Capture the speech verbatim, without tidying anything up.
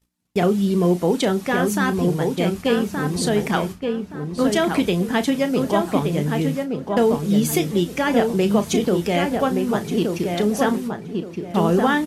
有義務保障加沙平民嘅基本需求。澳洲決定派出一名國防人員到以色列加入美國主導嘅軍民協調中心。台灣